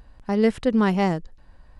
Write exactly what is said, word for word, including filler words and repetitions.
I lifted my head.